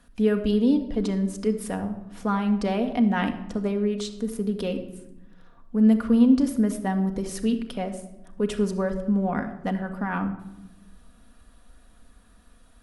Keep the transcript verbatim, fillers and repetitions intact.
The obedient pigeons did so, flying day and night till they reached the city gates, when the queen dismissed them with a sweet kiss, which was worth more than her crown.